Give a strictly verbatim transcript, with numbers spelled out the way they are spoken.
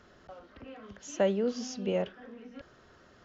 союз сбер